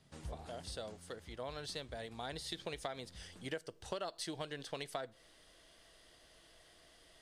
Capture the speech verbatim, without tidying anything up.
Okay. Uh, so for if you don't understand batting, minus two twenty-five means you'd have to put up two hundred twenty-five